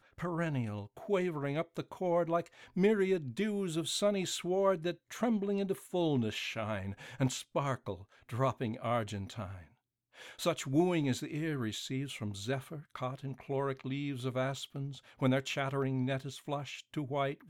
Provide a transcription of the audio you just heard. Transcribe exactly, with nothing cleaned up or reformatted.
perennial, quavering up the chord like myriad dews of sunny sward that trembling into fullness shine and sparkle, dropping argentine. Such wooing as the ear receives from zephyr caught in chloric leaves of aspens when their chattering net is flushed to white